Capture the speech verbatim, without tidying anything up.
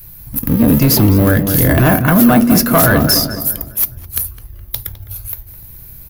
We gotta do some work here, and I, I would like these cards.